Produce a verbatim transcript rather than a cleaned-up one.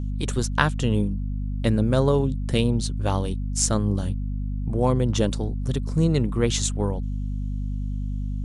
It was afternoon, and the mellow Thames Valley sunlight, warm and gentle, lit a clean and gracious world.